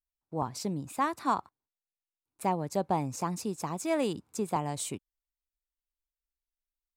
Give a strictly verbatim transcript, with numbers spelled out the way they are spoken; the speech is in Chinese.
我是米萨托。在我这本香气杂记里记载了许